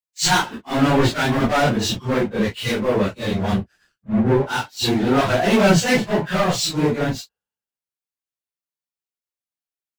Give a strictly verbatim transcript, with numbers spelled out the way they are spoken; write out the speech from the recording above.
I know we're starting on about this great bit of cable with anyone who will absolutely love it. Anyway, on today's podcast, we're going to